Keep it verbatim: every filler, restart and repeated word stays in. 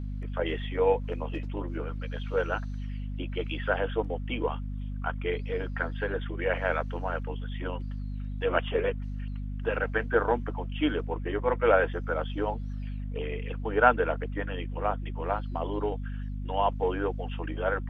falleció en los disturbios en Venezuela y que quizás eso motiva a que él cancele su viaje a la toma de posesión de Bachelet. De repente rompe con Chile, porque yo creo que la desesperación eh, es muy grande la que tiene Nicolás. Nicolás Maduro no ha podido consolidar el